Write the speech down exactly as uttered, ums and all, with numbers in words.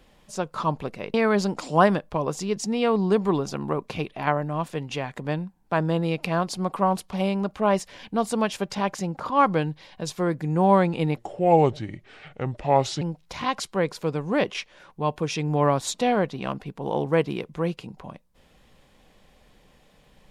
So complicated. Here isn't climate policy, it's neoliberalism, wrote Kate Aronoff in Jacobin. By many accounts, Macron's paying the price, not so much for taxing carbon as for ignoring inequality and passing tax breaks for the rich while pushing more austerity on people already at breaking point.